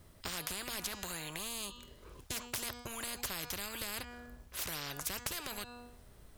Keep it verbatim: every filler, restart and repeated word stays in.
आगे म्हाजे भयणी, इतले उणें खायत रावल्यार फ्राक जातलें मगो.